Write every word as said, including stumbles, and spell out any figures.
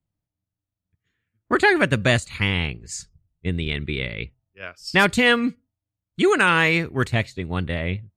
We're talking about the best hangs in the N B A. Yes. Now, Tim, you and I were texting one day,